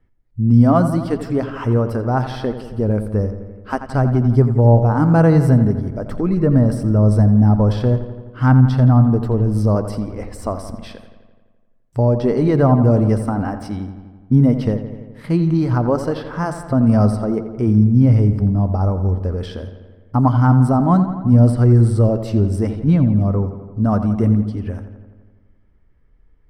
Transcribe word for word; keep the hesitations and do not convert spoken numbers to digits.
نیازی که توی حیات وحش شکل گرفته، حتی اگه دیگه واقعا برای زندگی و تولید مثل لازم نباشه، همچنان به طور ذاتی احساس میشه. فاجعه دامداری صنعتی اینه که خیلی حواسش هست تا نیازهای عینی حیوونا برآورده بشه، اما همزمان نیازهای ذاتی و ذهنی اونا رو نادیده میگیره.